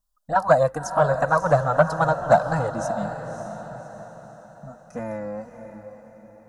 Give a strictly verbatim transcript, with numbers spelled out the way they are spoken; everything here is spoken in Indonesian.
Ya aku nggak yakin spoiler karena aku udah nonton, cuman aku nggak ngeh ya di sini. Oke.